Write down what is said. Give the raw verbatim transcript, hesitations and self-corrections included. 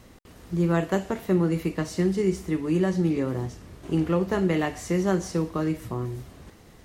Llibertat per fer modificacions i distribuir les millores, inclou també l'accés al seu codi font.